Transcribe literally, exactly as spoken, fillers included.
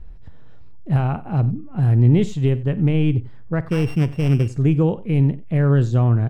uh, um, an initiative that made recreational cannabis legal in Arizona.